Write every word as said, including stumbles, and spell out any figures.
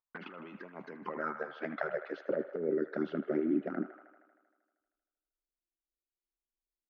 per la vuitena temporada, encara que es tracta de la casa pairal.